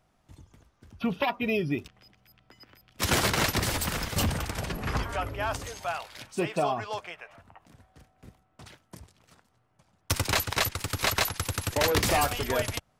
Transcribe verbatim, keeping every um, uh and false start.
Too fucking easy. You've got gas inbound. Safe zone relocated. Forward stocks again.